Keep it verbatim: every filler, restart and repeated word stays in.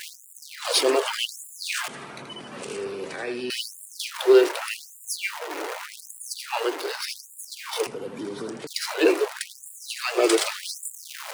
sono eh, hai due